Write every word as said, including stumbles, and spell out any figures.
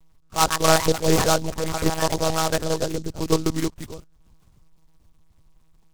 কাজ করার রাজনীতি বিরক্তিকর।